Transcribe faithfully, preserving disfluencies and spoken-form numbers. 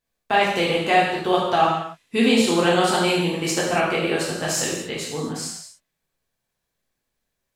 Päihteiden käyttö tuottaa hyvin suuren osan inhimillistä tragedioista tässä yhteiskunnassa.